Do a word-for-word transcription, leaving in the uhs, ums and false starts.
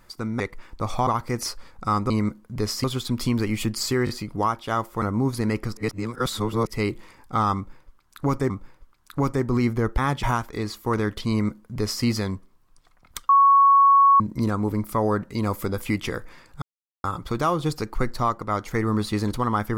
the Magic, the Rockets, um, the team. This those are some teams that you should seriously watch out for the moves they make because they facilitate um, what they what they believe their path is for their team this season. You know, moving forward, you know, for the future. Um, so that was just a quick talk about trade rumor season. It's one of my favorite